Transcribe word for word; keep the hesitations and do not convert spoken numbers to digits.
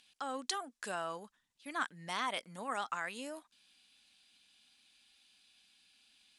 Oh, don't go. You're not mad at Nora, are you?